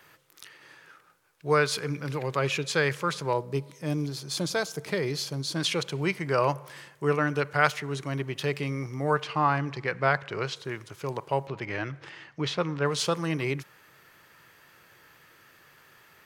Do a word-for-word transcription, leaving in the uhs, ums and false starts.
was, what I should say, first of all, and since that's the case, and since just a week ago, we learned that Pastor was going to be taking more time to get back to us, to, to fill the pulpit again, we suddenly, there was suddenly a need